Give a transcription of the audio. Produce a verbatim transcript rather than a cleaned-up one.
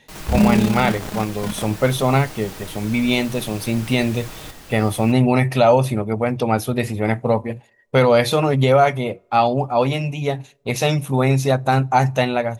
como animales, cuando son personas que, que son vivientes, son sintientes, que no son ningún esclavo, sino que pueden tomar sus decisiones propias. Pero eso nos lleva a que aún, a hoy en día esa influencia tan hasta en la